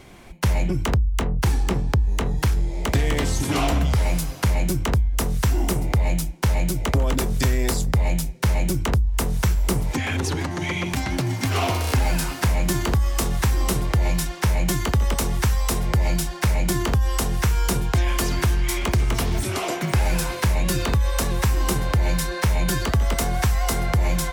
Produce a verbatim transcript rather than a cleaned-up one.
Dance with me. Wanna dance? Dance with me.